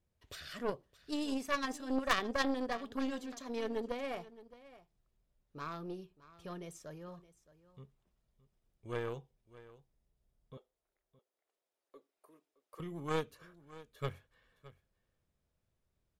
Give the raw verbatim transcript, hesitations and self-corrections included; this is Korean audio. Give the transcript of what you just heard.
바로 이 이상한 선물 안 받는다고 돌려줄 참이었는데 마음이 변했어요. 음? 왜요? 왜요? 어, 어, 그, 그리고 왜 절